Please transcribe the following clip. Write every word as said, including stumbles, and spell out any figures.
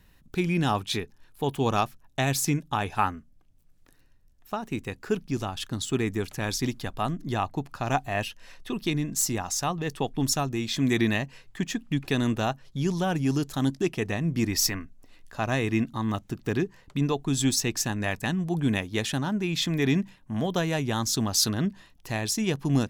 Pelin Avcı, fotoğraf Ersin Ayhan. Fatih'te kırk yılı aşkın süredir terzilik yapan Yakup Karaer, Türkiye'nin siyasal ve toplumsal değişimlerine küçük dükkanında yıllar yılı tanıklık eden bir isim. Karaer'in anlattıkları bin dokuz yüz seksenlerden bugüne yaşanan değişimlerin modaya yansımasının terzi yapımı